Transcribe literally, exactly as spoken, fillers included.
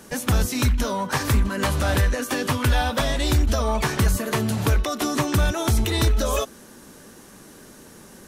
Despacito, firma las paredes de tu laberinto y hacer de tu cuerpo todo un manuscrito.